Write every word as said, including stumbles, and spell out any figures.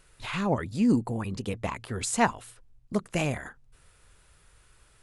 How are you going to get back yourself? Look there.